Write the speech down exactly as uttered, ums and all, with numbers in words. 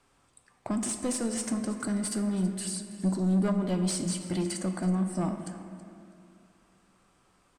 Quantas pessoas estão tocando instrumentos, incluindo a mulher vestida de preto tocando uma flauta?